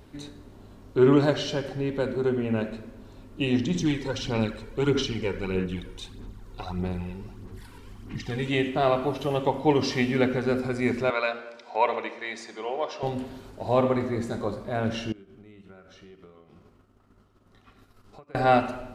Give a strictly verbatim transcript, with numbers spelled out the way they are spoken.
Örülhessek néped örömének, és dicsőíthessenek örökségeddel együtt. Amen. Isten igét Pál apostolnak a kolossé gyülekezethez írt levele harmadik részéből olvasom, a harmadik résznek az első négy verséből. Ha tehát